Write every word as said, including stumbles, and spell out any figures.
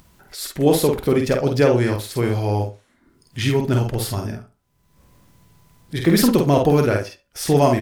spôsob, ktorý ťa oddialuje od svojho životného poslania. Keby som to mal povedať slovami